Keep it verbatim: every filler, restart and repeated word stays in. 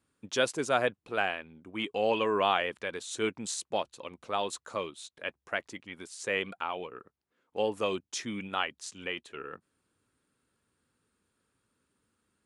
Just as I had planned, we all arrived at a certain spot on Clouds Coast at practically the same hour, although two nights later.